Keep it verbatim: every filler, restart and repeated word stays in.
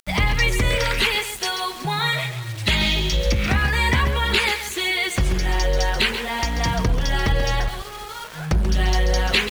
Every single kiss, the one thing crawling up my lips is ooh la la, ooh la la, ooh la la, ooh la la, ooh